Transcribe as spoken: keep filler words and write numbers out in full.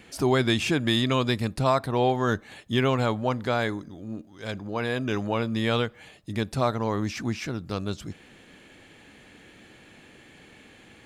It's the way they should be. You know, they can talk it over. You don't have one guy at one end and one in the other. You can talk it over. We, sh- we should have done this. We